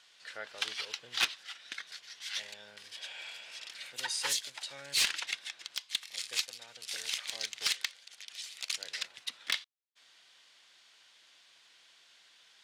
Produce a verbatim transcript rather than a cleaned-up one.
crack all these open, and for the sake of time, I'll get them out of their cardboard right now.